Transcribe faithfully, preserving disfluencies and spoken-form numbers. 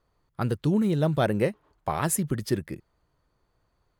அந்த தூணையெல்லாம் பாருங்க, பாசி பிடிச்சிருக்கு.